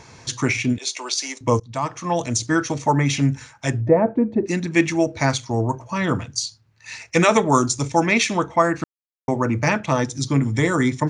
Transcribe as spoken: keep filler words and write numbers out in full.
Christian is to receive both doctrinal and spiritual formation adapted to individual pastoral requirements. In other words, the formation required for already baptized is going to vary from